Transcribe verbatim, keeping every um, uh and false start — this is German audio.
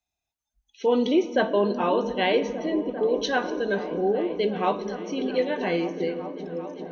Von Lissabon aus reisten die Botschafter nach Rom, dem Hauptziel ihrer Reise.